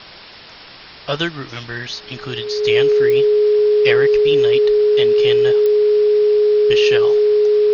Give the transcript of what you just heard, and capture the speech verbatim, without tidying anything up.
Other group members included Stan Free, Eric B. Knight, and Ken Bichelle.